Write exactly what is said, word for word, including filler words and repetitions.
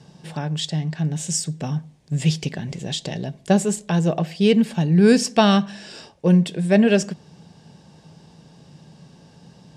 Fragen stellen kann. Das ist super wichtig an dieser Stelle. Das ist also auf jeden Fall lösbar. Und wenn du das